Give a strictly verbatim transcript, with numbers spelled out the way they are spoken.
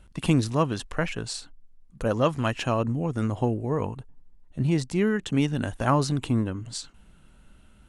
The king's love is precious, but I love my child more than the whole world, and he is dearer to me than a thousand kingdoms."